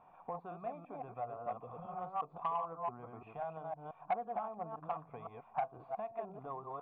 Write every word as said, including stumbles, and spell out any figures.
was a major developer known as the power of the River Shannon at a time when the country had the second lowest